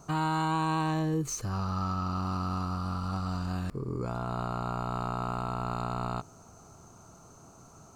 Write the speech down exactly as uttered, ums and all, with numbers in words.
as I rise.